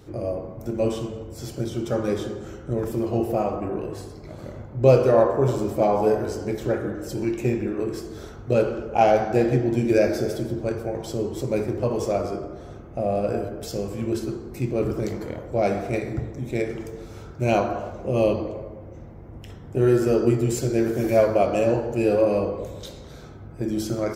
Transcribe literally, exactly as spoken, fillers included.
uh, the motion, suspension, or termination in order for the whole file to be released. Okay. But there are portions of the file that is a mixed record, so it can be released. But I, then people do get access to complaint forms, so somebody can publicize it. Uh, if, so if you wish to keep everything okay. quiet, you can't. You can't. Now, um, there is a, we do send everything out by mail via. Uh, they do send like